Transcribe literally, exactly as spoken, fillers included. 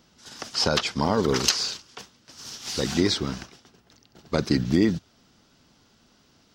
such marvels like this one, but it did.